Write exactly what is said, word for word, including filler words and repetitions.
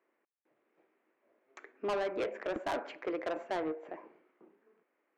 Молодец, красавчик или красавица?